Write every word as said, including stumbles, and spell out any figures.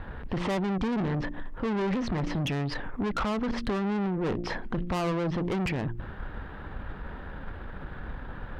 The seven demons, who were his messengers, recall the storming woods, the followers of Indra.